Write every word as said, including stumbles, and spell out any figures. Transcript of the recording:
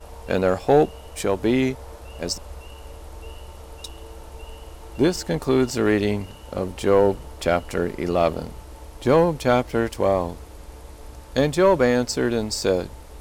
and their hope shall be as. This concludes the reading of Job chapter eleven. Job chapter twelve. And Job answered and said,